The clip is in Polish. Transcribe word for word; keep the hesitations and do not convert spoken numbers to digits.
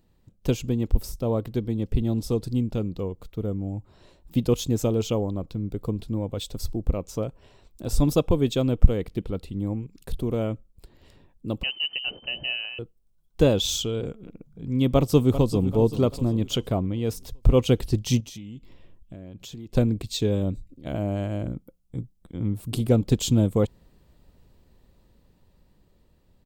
też by nie powstała, gdyby nie pieniądze od Nintendo, któremu widocznie zależało na tym, by kontynuować tę współpracę. Są zapowiedziane projekty Platinum, które no, też nie bardzo wychodzą, bardzo bo od lat na nie czekamy. Jest Project G G, czyli ten, gdzie e, gigantyczne właśnie